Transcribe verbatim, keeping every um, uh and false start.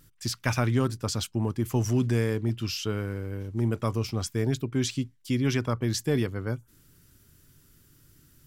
της καθαριότητας, ας πούμε, ότι φοβούνται μη, τους, ε, μη μεταδώσουν ασθένειες, το οποίο ισχύει κυρίως για τα περιστέρια βέβαια.